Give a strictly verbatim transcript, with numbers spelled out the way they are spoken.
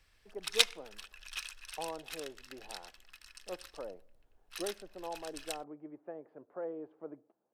make a difference on His behalf. Let's pray. Gracious and almighty God, we give you thanks and praise for the